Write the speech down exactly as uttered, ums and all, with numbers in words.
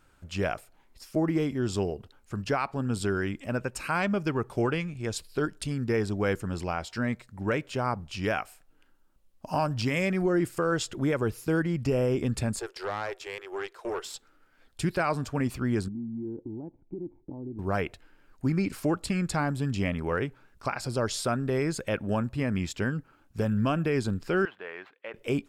Jeff. He's forty-eight years old, from Joplin, Missouri, and at the time of the recording, he has thirteen days away from his last drink. Great job, Jeff. On January first, we have our thirty-day intensive dry January course. two thousand twenty-three is new year. Let's get it started right. We meet fourteen times in January. Classes are Sundays at one p.m. Eastern, then Mondays and Thursdays at eight